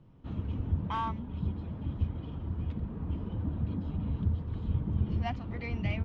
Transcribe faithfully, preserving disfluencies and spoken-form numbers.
Um, so that's what we're doing today.